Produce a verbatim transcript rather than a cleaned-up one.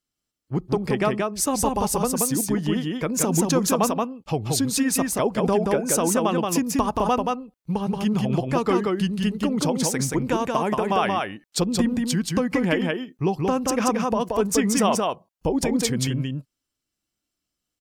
活動期間，三百八十蚊小貝爾僅售每張三十蚊，紅酸枝十九件套僅售一萬六千八百蚊，萬件紅木家具件件工廠成本價大大賣，準點點絕對驚喜，落單即刻慳百分之五十，保證全年。